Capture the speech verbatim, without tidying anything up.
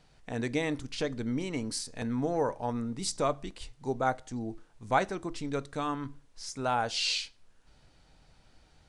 And again, to check the meanings and more on this topic, go back to vital coaching dot com slash